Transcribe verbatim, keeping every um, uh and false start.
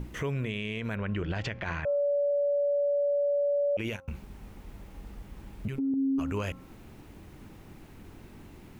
พรุ่งนี้มันวันหยุดราชการหรือยังหยุดเอาด้วย